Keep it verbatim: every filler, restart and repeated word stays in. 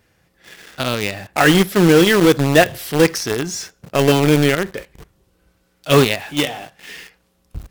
Oh, yeah. Are you familiar with Netflix's Alone in the Arctic? Oh, yeah. Yeah.